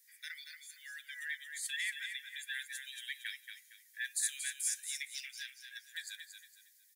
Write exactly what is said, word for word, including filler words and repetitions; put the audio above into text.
And so that's the inequality of prison.